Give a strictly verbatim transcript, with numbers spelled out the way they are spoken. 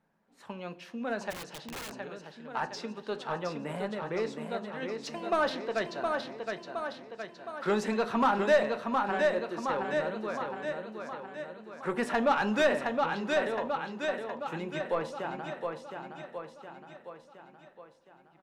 성령 충만한 삶을 사시는 삶을 사시는 아침부터 저녁 내내 매 순간을 책망하실 때가 있잖아. 그런 생각하면 안 돼. 생각하면 안 돼. 생각하면 안 돼. 그렇게 살면 안 돼. 살면 안 돼. 살면 안 돼. 주님 기뻐하시지 않아. 기뻐하시지 않아. 기뻐하시지 않아. 기뻐하시지 않아.